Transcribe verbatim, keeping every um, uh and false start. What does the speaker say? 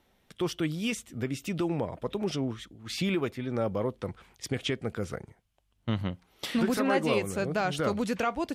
то, что есть, довести до ума, а потом уже усиливать или, наоборот, там, смягчать наказание. Угу. Ну, будем надеяться, да, да, что будет работать.